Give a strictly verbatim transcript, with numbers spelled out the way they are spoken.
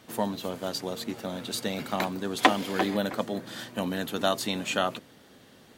Performance by Vasilevsky tonight, just staying calm. There was times where he went a couple, you know, minutes without seeing a shot.